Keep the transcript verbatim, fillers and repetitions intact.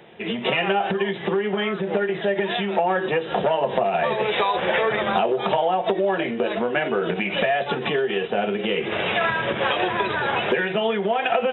If you cannot produce three wings in thirty seconds, you are disqualified. I will call out the warning, but remember to be fast and furious out of the gate. There is only one other